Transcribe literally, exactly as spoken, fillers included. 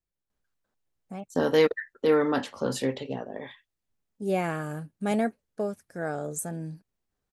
Nice. So they were they were much closer together. Yeah, mine are both girls, and